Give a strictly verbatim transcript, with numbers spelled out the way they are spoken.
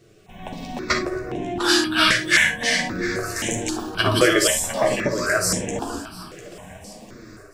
I'm like a